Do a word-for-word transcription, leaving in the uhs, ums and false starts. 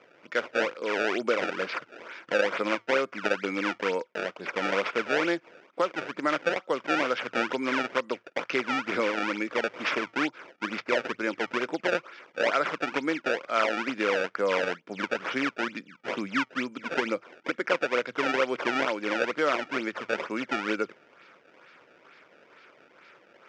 Caffè Uber Alles. Eh, sono Matteo, ti do il benvenuto a questa nuova stagione. Qualche settimana fa qualcuno ha lasciato un commento, non mi ricordo che video, non mi ricordo chi sei tu, mi dispiace, prima un po' più recupero, eh, ha lasciato un commento a un video che ho pubblicato su YouTube, su YouTube dicendo che peccato quella che tengo la voce in audio, non vado più avanti, invece per su YouTube vedo che